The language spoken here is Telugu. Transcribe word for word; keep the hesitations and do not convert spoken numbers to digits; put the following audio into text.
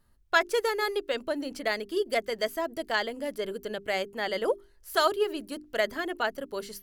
పచ్చదనాన్ని పెంపొందించడానికి గత దశాబ్ద కాలంగా జరుగుతున్న ప్రయత్నాలలో సౌర విద్యుత్ ప్రధాన పాత్ర పోషిస్తోంది.